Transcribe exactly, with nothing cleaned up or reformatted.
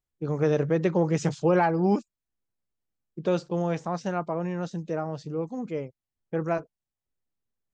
Y como que de repente como que se fue la luz y todos como que estamos en el apagón y no nos enteramos y luego como que, pero en plan,